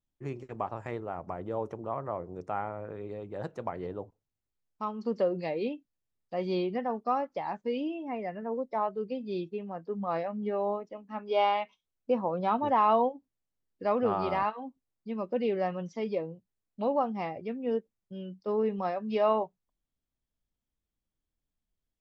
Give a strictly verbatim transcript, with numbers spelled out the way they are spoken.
riêng cho bà thôi hay là bà vô trong đó rồi người ta giải thích cho bà vậy luôn? Không, tôi tự nghĩ, tại vì nó đâu có trả phí hay là nó đâu có cho tôi cái gì khi mà tôi mời ông vô trong tham gia cái hội nhóm ở đâu, đâu có được gì À, đâu. Nhưng mà có điều là mình xây dựng mối quan hệ giống như ừ, tôi mời ông vô.